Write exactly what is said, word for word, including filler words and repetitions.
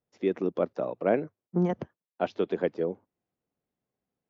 Светлый портал, правильно? Нет. А что ты хотел?